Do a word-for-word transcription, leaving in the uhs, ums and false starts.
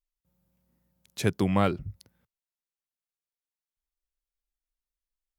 Chetumal.